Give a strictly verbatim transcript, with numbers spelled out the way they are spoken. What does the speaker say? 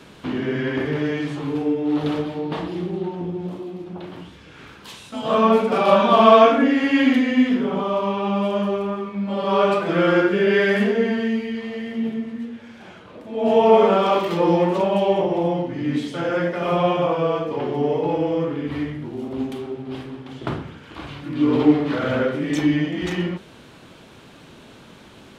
Nunca vi